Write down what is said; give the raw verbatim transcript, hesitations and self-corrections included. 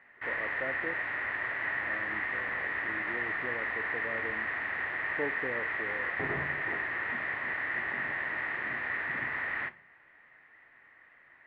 effective, and uh, we really feel like we're providing full care for